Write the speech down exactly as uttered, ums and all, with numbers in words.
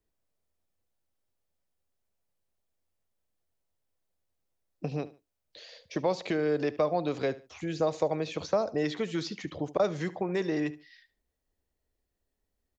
Mhm. Tu penses que les parents devraient être plus informés sur ça? Mais est-ce que aussi tu trouves pas, vu qu'on est les...